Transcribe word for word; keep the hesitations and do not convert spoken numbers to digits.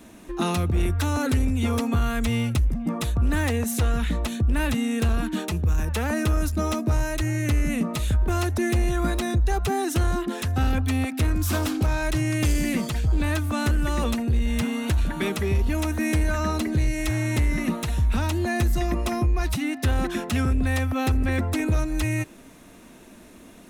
I'll be calling you mommy. Naisa, Nalila, but I was nobody. But when it happens, I became somebody. Never lonely, baby, you're the only. Unless oh mama cheetah, you never make me lonely.